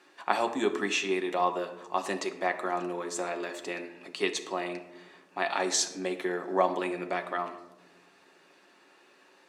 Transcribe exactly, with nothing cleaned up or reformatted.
I hope you appreciated all the authentic background noise that I left in, my kids playing, my ice maker rumbling in the background.